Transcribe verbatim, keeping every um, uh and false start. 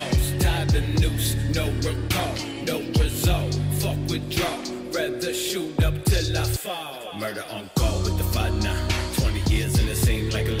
Tie the noose, no recall, no result. Fuck withdraw, rather shoot up till I fall. Murder on call with the five nine. Twenty years and it seems like a